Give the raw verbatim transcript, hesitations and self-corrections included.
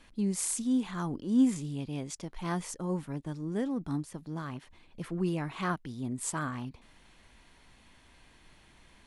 You see how easy it is to pass over the little bumps of life if we are happy inside.